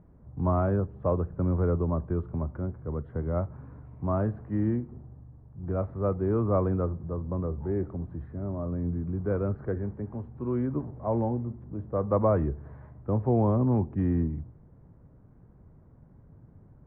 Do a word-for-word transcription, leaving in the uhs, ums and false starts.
mas saldo aqui também o vereador Matheus Camacan, que acaba de chegar, mas que, graças a Deus, além das, das bandas B, como se chama, além de lideranças que a gente tem construído ao longo do, do estado da Bahia. Então foi um ano que